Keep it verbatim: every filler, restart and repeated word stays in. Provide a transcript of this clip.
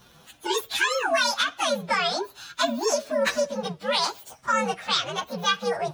Just cut away at those bones, as if we were keeping the breast on the crown, and that's exactly what we're